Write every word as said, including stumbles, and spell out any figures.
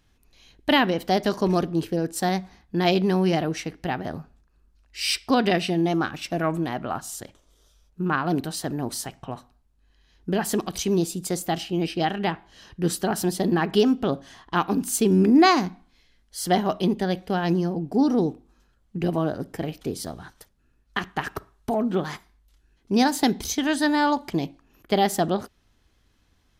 Právě v této komorní chvilce najednou Jaroušek pravil. Škoda, že nemáš rovné vlasy. Málem to se mnou seklo. Byla jsem o tři měsíce starší než Jarda. Dostala jsem se na Gimpl a on si mne, svého intelektuálního guru, dovolil kritizovat. A tak podle. Měla jsem přirozené lokny, které se vlhk